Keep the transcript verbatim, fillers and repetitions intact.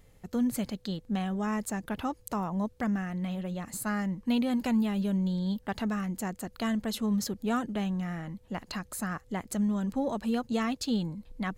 กระตุ้นเศรษฐกิจแม้ว่าจะกระทบต่องบประมาณในระยะสั้นในเดือนกันยายนนี้รัฐบาลจะจัดการประชุมสุดยอดแรงงานและทักษะและจำนวนผู้อพยพย้ายถิ่นนับ